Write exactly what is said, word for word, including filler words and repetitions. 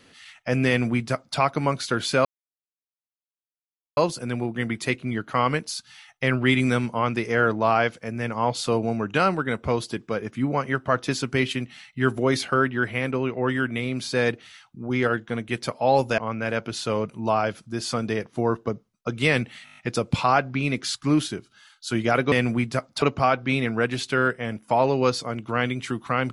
and then we t- talk amongst ourselves, and then we're going to be taking your comments and reading them on the air live. And then also when we're done, we're going to post it. But if you want your participation, your voice heard, your handle, or your name said, we are going to get to all that on that episode live this Sunday at four. But again, it's a Podbean exclusive. So you got to go and we t- to the Podbean and register and follow us on Grinding True Crime.